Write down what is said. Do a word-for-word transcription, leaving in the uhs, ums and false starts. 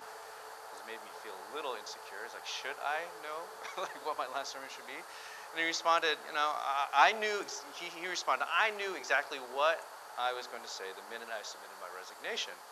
It's made me feel a little insecure. It's like, should I know like what my last sermon should be? And he responded, you know, I, I knew, he, he responded, I knew exactly what I was going to say the minute I submitted my resignation.